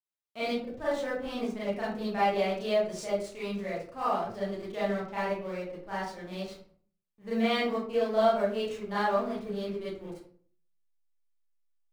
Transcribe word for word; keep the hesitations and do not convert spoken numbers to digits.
And if the pleasure or pain has been accompanied by the idea of the said stranger as cause, under the general category of the class or nation, the man will feel love or hatred not only to the individual's